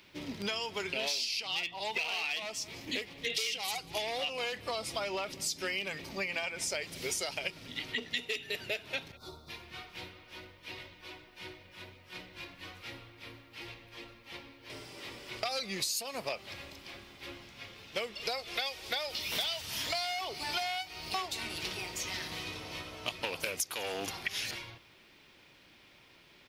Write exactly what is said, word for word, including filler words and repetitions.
No, but it just oh, shot it all died. the way across. It, it shot all the way across my left screen and clean out of sight to the side. Oh, you son of a! No, no, no, no, no, no, no! Oh, that's cold.